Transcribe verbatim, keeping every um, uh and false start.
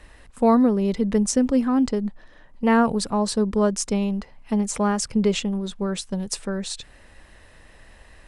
Formerly it had been simply haunted. Now it was also blood-stained, and its last condition was worse than its first.